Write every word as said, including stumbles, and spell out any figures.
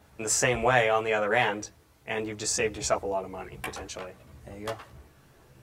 in the same way on the other end, and you've just saved yourself a lot of money, potentially. There you go.